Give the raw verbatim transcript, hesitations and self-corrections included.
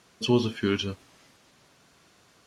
Franzose fühlte.